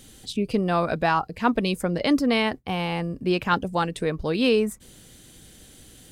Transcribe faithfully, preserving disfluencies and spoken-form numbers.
You can know about a company from the internet and the account of one or two employees.